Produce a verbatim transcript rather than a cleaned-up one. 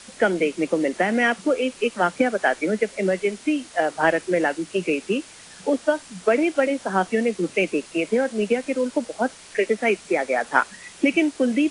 कम देखने को मिलता है। मैं आपको एक एक वाकया बताती हूँ। जब इमरजेंसी भारत में लागू की गई थी, उस वक्त बड़े बड़े सहाफियों ने घुटने टेक किए थे और मीडिया के रोल को बहुत क्रिटिसाइज किया गया था। लेकिन कुलदीप